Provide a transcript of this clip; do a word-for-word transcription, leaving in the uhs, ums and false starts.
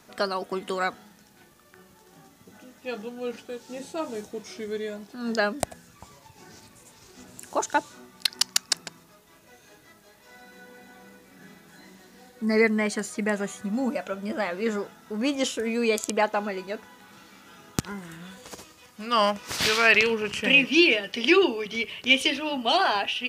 канал Культура. Я думаю, что это не самый худший вариант. Да. Кошка. Наверное, я сейчас себя засниму. Я правда не знаю, вижу, увидишь я себя там или нет. Ну, говори уже что-нибудь. Привет, люди! Я сижу у Маши